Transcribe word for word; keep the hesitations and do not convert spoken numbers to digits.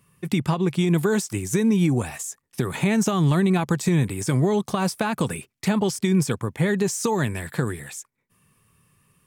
fifty public universities in the U S Through hands-on learning opportunities and world-class faculty, Temple students are prepared to soar in their careers.